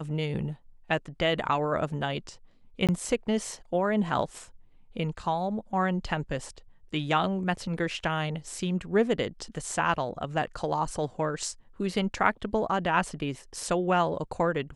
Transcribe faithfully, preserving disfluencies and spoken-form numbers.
of noon, at the dead hour of night, in sickness or in health, in calm or in tempest, the young Metzengerstein seemed riveted to the saddle of that colossal horse whose intractable audacities so well accorded